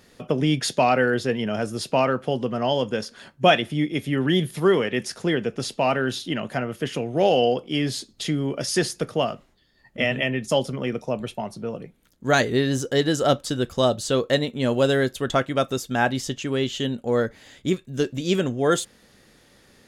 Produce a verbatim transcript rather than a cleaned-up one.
the league spotters and, you know, has the spotter pulled them and all of this. But if you if you read through it, it's clear that the spotter's, you know, kind of official role is to assist the club. And mm-hmm. and it's ultimately the club responsibility. Right. It is it is up to the club. So, and it, you know, whether it's we're talking about this Maddie situation or even the, the even worse